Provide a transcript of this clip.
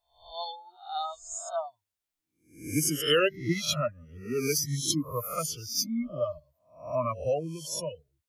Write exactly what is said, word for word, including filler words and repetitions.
all of so. This is Eric B. Turner, and you're listening to Professor T. Love on A Bowl of Soul.